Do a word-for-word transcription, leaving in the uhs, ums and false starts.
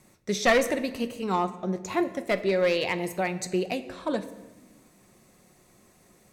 The show is going to be kicking off on the tenth of February and is going to be a colourful